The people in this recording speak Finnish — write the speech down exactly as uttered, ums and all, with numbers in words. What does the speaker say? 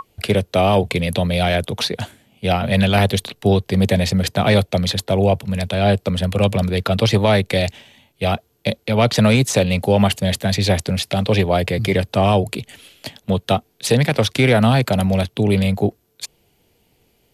kirjoittaa auki niitä omia ajatuksia. Ja ennen lähetystä puhuttiin, miten esimerkiksi tämä ajoittamisesta luopuminen tai ajoittamisen problematiikka on tosi vaikea. Ja, ja vaikka sen on itse niin kuin omasta mielestään sisäistynyt, sitä on tosi vaikea kirjoittaa auki. Mutta se, mikä tuossa kirjan aikana mulle tuli niin kuin